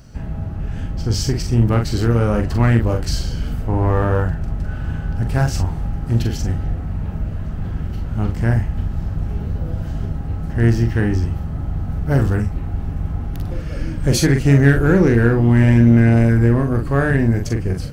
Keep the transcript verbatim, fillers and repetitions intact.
So sixteen bucks is really like twenty bucks for a castle. Interesting. Okay. Crazy, crazy. Hi, everybody. I should have came here earlier when uh, they weren't requiring the tickets.